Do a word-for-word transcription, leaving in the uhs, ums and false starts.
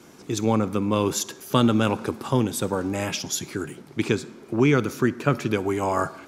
is one of the most fundamental components of our national security, because we are the free country that we are